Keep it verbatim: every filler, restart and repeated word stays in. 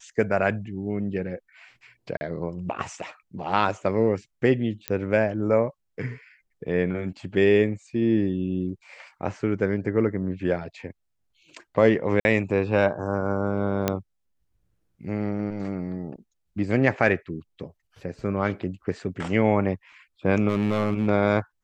task da raggiungere. Cioè, basta, basta, proprio spegni il cervello e non ci pensi, assolutamente quello che mi piace. Poi ovviamente, cioè, eh, mm, bisogna fare tutto, cioè, sono anche di questa opinione, cioè, non, non,